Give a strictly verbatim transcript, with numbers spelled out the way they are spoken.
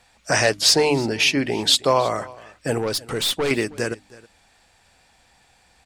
I had seen the shooting star and was persuaded that